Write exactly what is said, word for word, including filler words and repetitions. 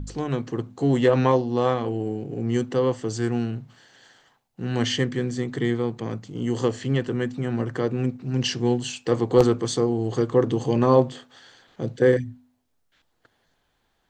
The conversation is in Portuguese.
Barcelona, porque com o Yamal lá, o, o miúdo estava a fazer um, uma Champions incrível, pá. E o Rafinha também tinha marcado muito- muitos golos, estava quase a passar o recorde do Ronaldo, até.